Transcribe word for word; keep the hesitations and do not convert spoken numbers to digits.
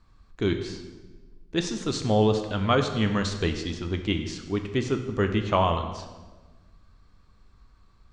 Goose. This is the smallest and most numerous species of the geese which visit the British Islands.